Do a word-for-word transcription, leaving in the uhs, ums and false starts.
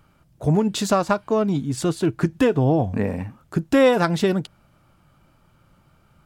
고문치사 사건이 있었을 그때도 네. 그때 당시에는